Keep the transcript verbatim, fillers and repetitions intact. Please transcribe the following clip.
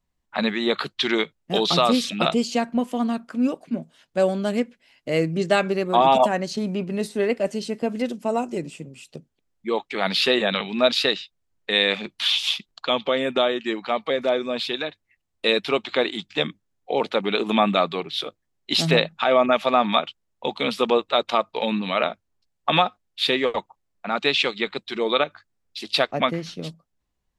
Hani bir yakıt türü Ya olsa ateş aslında. ateş yakma falan hakkım yok mu? Ben onlar hep e, birdenbire böyle iki Aa, tane şeyi birbirine sürerek ateş yakabilirim falan diye düşünmüştüm. yok yani şey yani bunlar şey e, kampanya dahil değil. Bu kampanya dahil olan şeyler e, tropikal iklim, orta böyle ılıman daha doğrusu. Hı hı. İşte hayvanlar falan var. Okyanusta balıklar tatlı on numara. Ama şey yok. Hani ateş yok yakıt türü olarak. İşte çakmak, Ateş yok.